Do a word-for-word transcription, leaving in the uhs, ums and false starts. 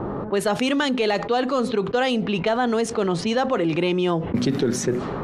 pues afirman que la actual constructora implicada no es conocida por el gremio. Quito el set